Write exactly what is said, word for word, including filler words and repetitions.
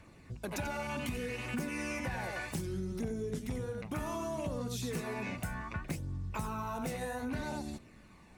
Don't give me that good, good bullshit. I'm in love.